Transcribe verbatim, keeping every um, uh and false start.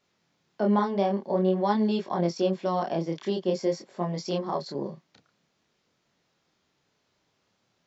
among them only one lived on the same floor as the three cases from the same household